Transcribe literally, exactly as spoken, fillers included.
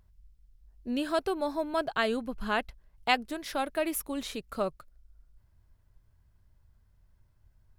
নিহত মহম্মদ আয়ুব ভাট একজন সরকারি স্কুল শিক্ষক।